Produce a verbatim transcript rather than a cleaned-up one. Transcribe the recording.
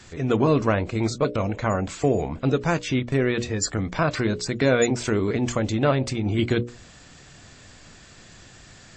in the world rankings but on current form, and the patchy period his compatriots are going through in twenty nineteen he could